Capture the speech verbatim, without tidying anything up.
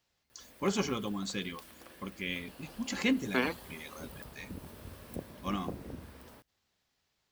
Por eso yo lo tomo en serio. Porque es mucha gente la que escribe realmente. ¿O no?